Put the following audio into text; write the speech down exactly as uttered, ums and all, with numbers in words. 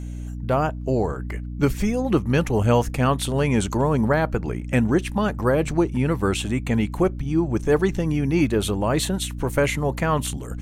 dot org. The field of mental health counseling is growing rapidly, and Richmont Graduate University can equip you with everything you need as a licensed professional counselor.